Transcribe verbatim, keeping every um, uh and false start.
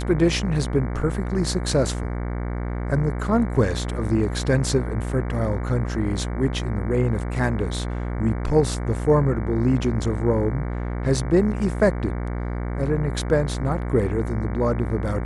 expedition has been perfectly successful, and the conquest of the extensive and fertile countries which in the reign of Candace repulsed the formidable legions of Rome has been effected at an expense not greater than the blood of about